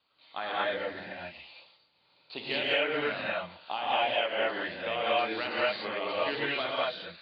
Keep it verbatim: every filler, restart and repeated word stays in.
I have everything. Together with him, I have everything. God is wrestling with us. Here's my question.